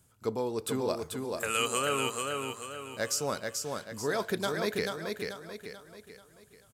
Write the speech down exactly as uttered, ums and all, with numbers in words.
Gabola Tula. Hello, hello, hello, hello. Excellent, excellent. Grail could not make it. Make it. Make it.